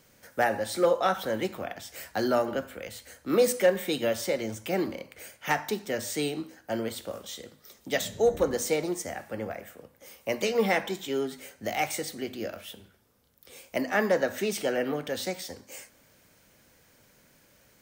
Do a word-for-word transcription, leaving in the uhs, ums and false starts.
while the slow option requires a longer press. Misconfigured settings can make haptic touch seem unresponsive. Just open the Settings app on your iPhone, and then you have to choose the Accessibility option. And under the Physical and Motor section,